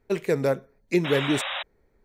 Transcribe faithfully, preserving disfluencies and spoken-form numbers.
के अंदर इन वैल्यूज